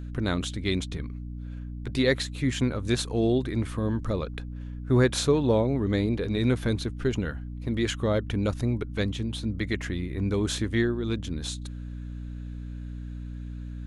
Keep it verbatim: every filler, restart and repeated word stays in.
pronounced against him, but the execution of this old, infirm prelate, who had so long remained an inoffensive prisoner, can be ascribed to nothing but vengeance and bigotry in those severe religionists